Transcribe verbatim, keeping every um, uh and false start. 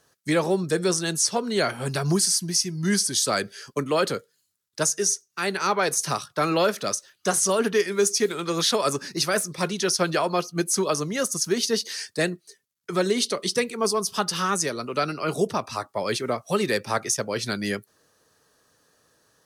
Wiederum, wenn wir so einen Insomnia hören, da muss es ein bisschen mystisch sein. Und Leute, das ist ein Arbeitstag, dann läuft das. Das solltet ihr investieren in unsere Show. Also ich weiß, ein paar D Js hören ja auch mal mit zu. Also mir ist das wichtig, denn überlegt doch, ich denke immer so ans Phantasialand oder an einen Europapark bei euch oder Holiday Park ist ja bei euch in der Nähe.